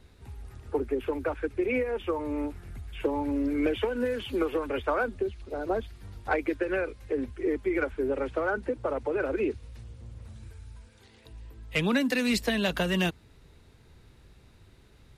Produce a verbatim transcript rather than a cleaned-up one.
porque son cafeterías, son, son mesones, no son restaurantes. Además, hay que tener el epígrafe de restaurante para poder abrir. En una entrevista en la cadena